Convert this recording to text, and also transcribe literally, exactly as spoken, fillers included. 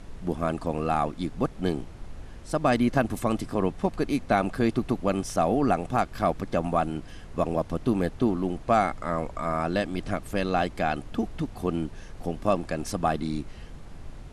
บุหารของลาวอีกบทหนึ่งสบายดีท่านผู้ฟังที่เคารพพบกันอีกตามเคยทุกๆวันเสาร์หลังภาคข่าวประจำวันหวังว่าพ่อตู้แม่ตู้ลุงป้าอาวอาและมิตรแฟนรายการทุกๆคนคงพร้อมกันสบายดี